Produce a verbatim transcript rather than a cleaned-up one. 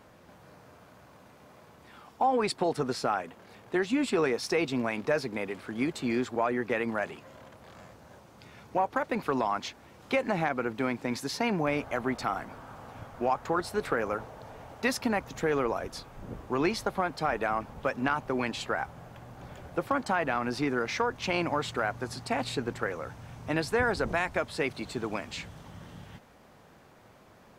Always pull to the side. There's usually a staging lane designated for you to use while you're getting ready. While prepping for launch, get in the habit of doing things the same way every time. Walk towards the trailer, disconnect the trailer lights, release the front tie-down, but not the winch strap. The front tie-down is either a short chain or strap that's attached to the trailer and is there as a backup safety to the winch.